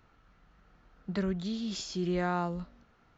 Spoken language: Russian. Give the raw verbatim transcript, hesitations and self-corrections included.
другие сериал